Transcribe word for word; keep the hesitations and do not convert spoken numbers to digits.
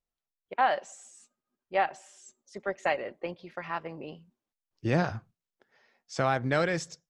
Yes. Yes. Super excited. Thank you for having me. Yeah. So I've noticed